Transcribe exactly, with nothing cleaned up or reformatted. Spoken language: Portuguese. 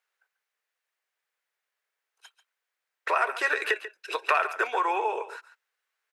Claro que ele, que ele- claro que demorou